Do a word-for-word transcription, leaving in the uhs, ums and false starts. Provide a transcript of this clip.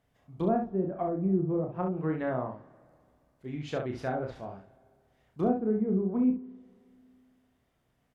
Blessed are you who are hungry now, for you shall be satisfied. Blessed are you who weep